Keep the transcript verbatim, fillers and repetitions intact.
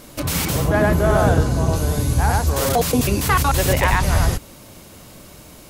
What that does on the asteroid, the astronaut